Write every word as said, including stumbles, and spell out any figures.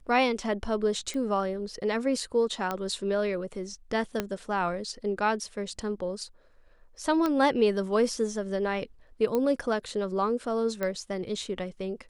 Bryant had published two volumes, and every schoolchild was familiar with his Death of the Flowers and God's First Temples. Someone lent me The Voices of the Night, the only collection of Longfellow's verse then issued, I think.